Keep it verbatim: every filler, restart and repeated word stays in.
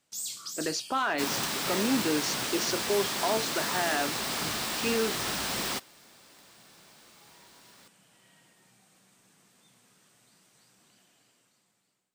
But despite Commodus is supposed also to have killed